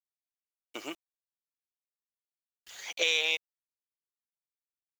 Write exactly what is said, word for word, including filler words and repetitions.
Ujú. Eh